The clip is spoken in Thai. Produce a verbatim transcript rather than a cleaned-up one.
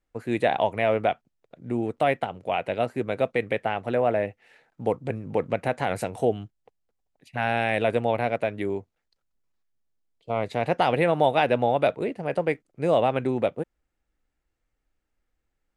ก็คือจะออกแนวเป็นแบบดูต้อยต่ำกว่าแต่ก็คือมันก็เป็นไปตามเขาเรียกว่าอะไรบทบรรบทบรรทัดฐานของสังคมใช่เราจะมองท่ากตัญญูใช่ใช่ถ้าต่างประเทศมามองก็อาจจะมองว่าแบบเอ้ยทำไมต้องไปนึกออกว่ามันดูแบบ